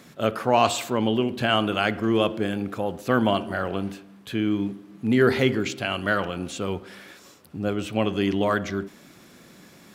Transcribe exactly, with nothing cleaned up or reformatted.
across from a little town that I grew up in called Thurmont, Maryland, to near Hagerstown, Maryland. So that was one of the larger